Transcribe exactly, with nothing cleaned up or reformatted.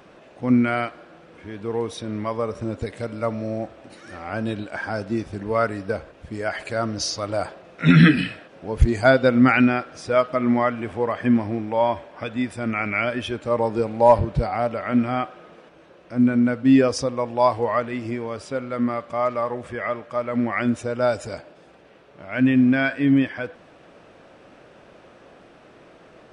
كنا في دروس مضت نتكلم عن الأحاديث الواردة في أحكام الصلاة وفي هذا المعنى ساق المؤلف رحمه الله حديثا عن عائشة رضي الله تعالى عنها أن النبي صلى الله عليه وسلم قال: رفع القلم عن ثلاثة، عن النائم حتى